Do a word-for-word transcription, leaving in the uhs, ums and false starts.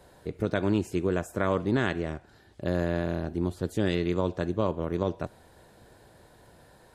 e protagonisti di quella straordinaria eh, dimostrazione di rivolta di popolo, rivolta